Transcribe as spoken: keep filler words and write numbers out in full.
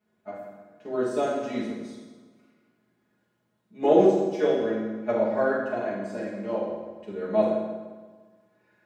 to her son Jesus. Most children have a hard time saying no to their mother.